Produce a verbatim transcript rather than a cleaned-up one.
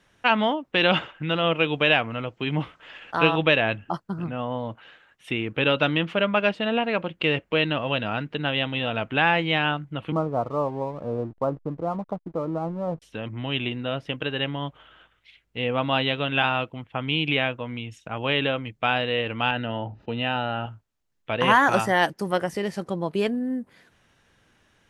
Vamos, pero no nos recuperamos, no los pudimos Ah, recuperar. No, sí, pero también fueron vacaciones largas porque después, no, bueno, antes no habíamos ido a la playa, nos fuimos al Garrobo, el cual siempre vamos casi todos los años, es, es muy lindo, siempre tenemos, eh, vamos allá con la con familia, con mis abuelos, mis padres, hermanos, cuñadas, ah, o pareja. sea, tus vacaciones son como bien.